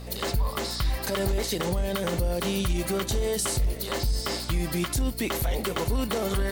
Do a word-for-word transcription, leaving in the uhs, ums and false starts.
Got a way she don't want nobody, you go chase. You be too big, fine girl, but who does